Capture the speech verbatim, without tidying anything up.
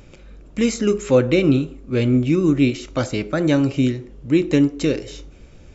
Please Look For Dennie when YOU REACH Pasir Panjang Hill Brethren Church